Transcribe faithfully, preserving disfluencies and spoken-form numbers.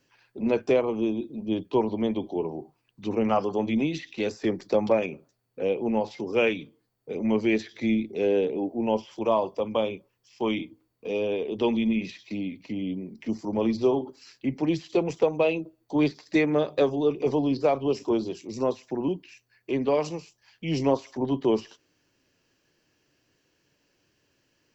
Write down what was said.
na terra de, de Torre do Mendo do Corvo, do reinado de Dom Dinis, que é sempre também uh, o nosso rei, uma vez que uh, o nosso foral também foi uh, Dom Dinis que, que, que o formalizou, e por isso estamos também com este tema a, a valorizar duas coisas, os nossos produtos endógenos e os nossos produtores.